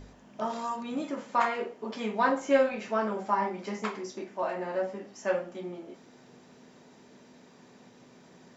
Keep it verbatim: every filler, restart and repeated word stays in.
uh we need to find okay once here reach one oh five we just need to speak for another fif~ seventeen minute